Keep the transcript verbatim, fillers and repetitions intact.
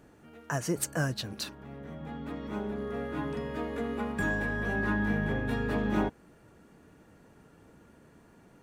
as it's urgent.